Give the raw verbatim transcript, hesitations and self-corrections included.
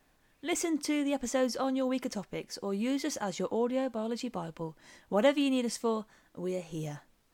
Listen to the episodes on your weaker topics or use us as your audio biology Bible. Whatever you need us for, we are here.